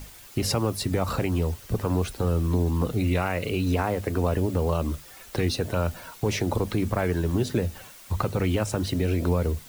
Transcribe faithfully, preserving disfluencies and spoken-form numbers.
И сам от себя охренел, потому что, ну, я, я это говорю, да ладно. То есть это очень крутые правильные мысли, которые я сам себе же и говорю.